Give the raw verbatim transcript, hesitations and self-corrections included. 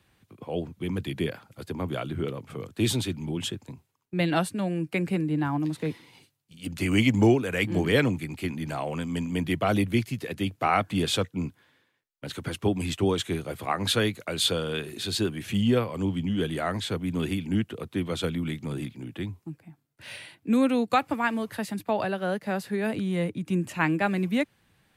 hov, hvem er det der? Altså, dem har vi aldrig hørt om før. Det er sådan set en målsætning. Men også nogle genkendelige navne, måske? Jamen, det er jo ikke et mål, at der ikke mm. må være nogle genkendelige navne, men, men det er bare lidt vigtigt, at det ikke bare bliver sådan... Man skal passe på med historiske referencer, ikke? Altså, så sidder vi fire, og nu er vi nye alliancer, og vi er noget helt nyt, og det var så alligevel ikke noget helt nyt, ikke? Okay. Nu er du godt på vej mod Christiansborg allerede, kan jeg også høre i, i dine tanker, men i virkeligheden